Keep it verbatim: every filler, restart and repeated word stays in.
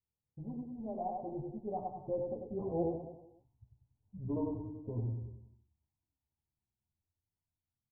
L'original est le site de l'architecte Iro Blomqvist.